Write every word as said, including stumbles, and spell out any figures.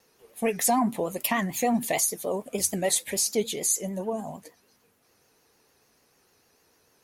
For example, the Cannes Film Festival is the most prestigious in the world.